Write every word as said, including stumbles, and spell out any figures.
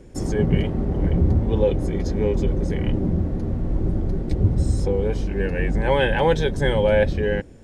Mississippi, like Biloxi, to go to the casino. So that should be amazing. I went I went to the casino last year.